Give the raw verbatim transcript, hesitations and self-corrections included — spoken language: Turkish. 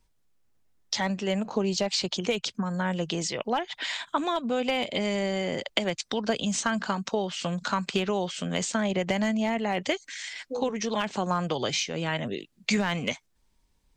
kendilerini koruyacak şekilde ekipmanlarla geziyorlar. Ama böyle e, evet burada insan kampı olsun, kamp yeri olsun vesaire denen yerlerde korucular falan dolaşıyor. Yani güvenli.